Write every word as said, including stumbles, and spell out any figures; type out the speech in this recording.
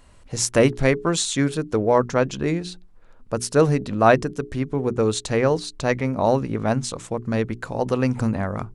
His state papers suited the war tragedies, but still he delighted the people with those tales, tagging all the events of what may be called the Lincoln era.